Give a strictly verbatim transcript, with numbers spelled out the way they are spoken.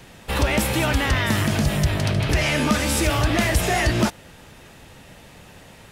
Cuestiona premoniciones del